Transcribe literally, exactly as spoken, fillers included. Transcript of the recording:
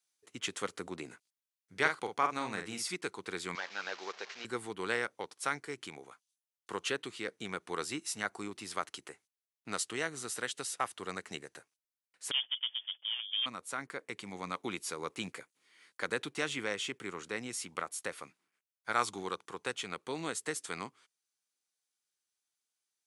и четвърта година. Бях попаднал на един свитък от резюме на неговата книга «Водолея» от Цанка Екимова. Прочетох я и ме порази с някои от извадките. Настоях за среща с автора на книгата. Среща на Цанка Екимова на улица Латинка, където тя живееше при рождения си брат Стефан. Разговорът протече напълно естествено.